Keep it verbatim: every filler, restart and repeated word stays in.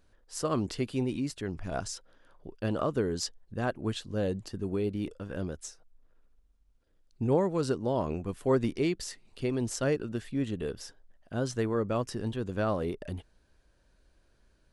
some taking the eastern pass, and others that which led to the Wadi of Emetz. Nor was it long before the apes came in sight of the fugitives, as they were about to enter the valley, and